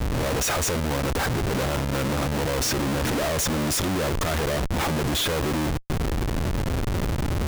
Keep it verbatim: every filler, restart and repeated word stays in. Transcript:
وأنس حسن، ونتحدث الآن مع مراسلنا في العاصمة المصرية القاهرة محمد الشاذلي.